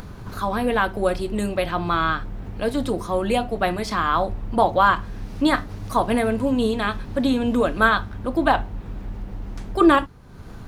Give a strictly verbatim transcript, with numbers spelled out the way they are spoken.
เขาให้เวลากูอาทิตย์นึงไปทำมาแล้วจู่ๆเขาเรียกกูไปเมื่อเช้าบอกว่าเนี่ยขอภายในวันพรุ่งนี้นะพอดีมันด่วนมากแล้วกูแบบกูนัด